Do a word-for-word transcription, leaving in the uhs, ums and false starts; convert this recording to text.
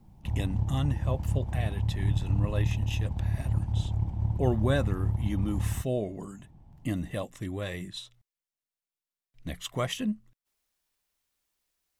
in unhelpful attitudes and relationship patterns, or whether you move forward in healthy ways. Next question.